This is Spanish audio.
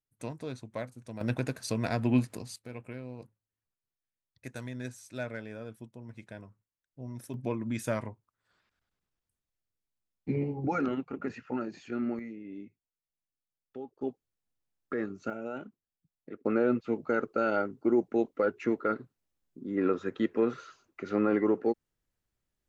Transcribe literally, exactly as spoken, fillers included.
tonto de su parte, tomando en cuenta que son adultos, pero creo que también es la realidad del fútbol mexicano, un fútbol bizarro. Mm, Bueno, creo que sí fue una decisión muy poco pensada el poner en su carta Grupo Pachuca y los equipos que son el grupo.